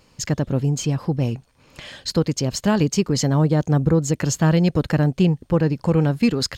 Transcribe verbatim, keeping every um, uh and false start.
Хубей. Стотици австралици кои се наоѓаат на брод за крстарење под карантин поради коронавирус